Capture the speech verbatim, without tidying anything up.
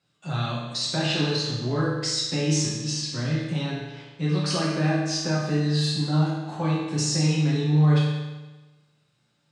uh, specialist workspaces, right? And it looks like that stuff is not quite the same anymore.